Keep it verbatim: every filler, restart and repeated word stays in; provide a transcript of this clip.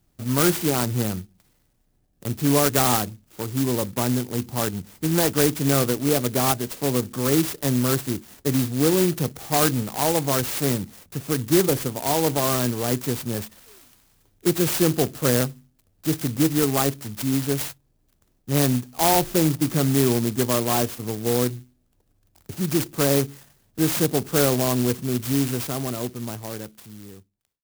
Have mercy on him and to our God, for he will abundantly pardon. Isn't that great to know that we have a God that's full of grace and mercy, that he's willing to pardon all of our sin, to forgive us of all of our unrighteousness? It's a simple prayer, just to give your life to Jesus, and all things become new when we give our lives to the Lord. If you just pray this simple prayer along with me, Jesus, I want to open my heart up to you.